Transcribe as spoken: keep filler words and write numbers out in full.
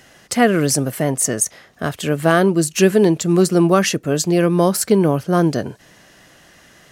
terrorism offences after a van was driven into Muslim worshippers near a mosque in North London.